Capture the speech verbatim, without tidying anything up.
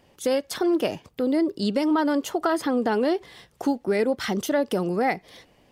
제 천 개 또는 이백만 원 초과 상당을 국외로 반출할 경우에